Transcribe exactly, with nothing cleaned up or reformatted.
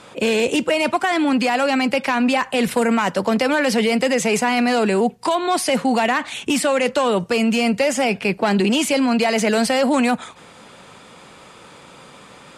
Eh, y en época de mundial obviamente cambia el formato. Contémosle a los oyentes de seis A M W cómo se jugará y sobre todo pendientes eh, que cuando inicie el mundial es el once de junio,